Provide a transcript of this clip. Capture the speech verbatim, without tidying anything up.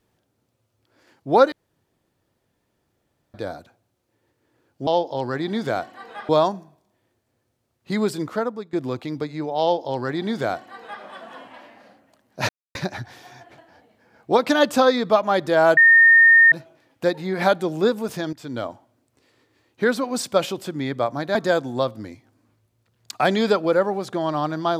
What is Dad? We all already knew that. Well, he was incredibly good looking, but you all already knew that. What can I tell you about my dad that you had to live with him to know? Here's what was special to me about my dad. My dad loved me. I knew that whatever was going on in my